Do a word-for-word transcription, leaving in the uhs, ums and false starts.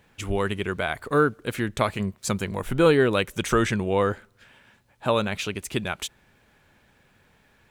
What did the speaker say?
war to get her back. Or if you're talking something more familiar, like the Trojan War, Helen actually gets kidnapped.